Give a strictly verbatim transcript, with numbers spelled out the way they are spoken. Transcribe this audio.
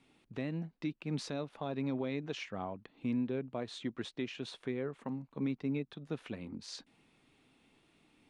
Then Dick himself hiding away the shroud, hindered by superstitious fear from committing it to the flames.